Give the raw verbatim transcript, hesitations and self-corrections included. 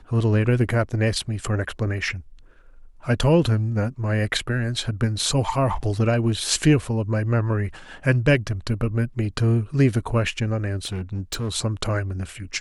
A little later, the captain asked me for an explanation. I told him that my experience had been so horrible that I was fearful of my memory, and begged him to permit me to leave the question unanswered until some time in the future.